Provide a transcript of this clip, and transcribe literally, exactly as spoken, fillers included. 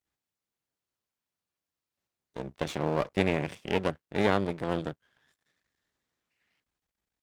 انت شوقتني يا اخي، ايه ده؟ ايه يا عم الجمال ده؟